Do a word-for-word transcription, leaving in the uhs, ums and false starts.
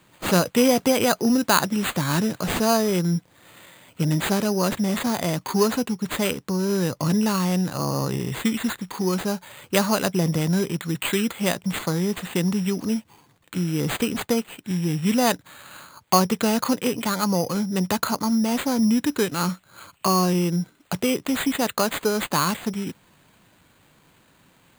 Så det er der, jeg umiddelbart ville starte, og så, øhm, jamen, så er der jo også masser af kurser, du kan tage, både online og øh, fysiske kurser. Jeg holder blandt andet et retreat her den tredje til femte juni i øh, Stensbæk i øh, Jylland, og det gør jeg kun én gang om året, men der kommer masser af nybegyndere, og, øh, og det, det synes jeg er et godt sted at starte, fordi